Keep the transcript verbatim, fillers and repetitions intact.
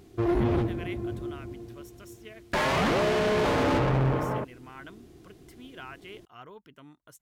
नगरे अधुना विध्वस्तस्य निर्माणं पृथ्वीराजे आरोपितम् अस्ति।